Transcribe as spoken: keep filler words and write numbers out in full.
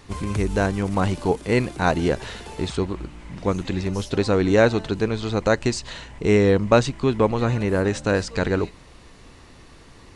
Finge daño mágico en área. Esto cuando utilicemos tres habilidades o tres de nuestros ataques eh, básicos. Vamos a generar esta descarga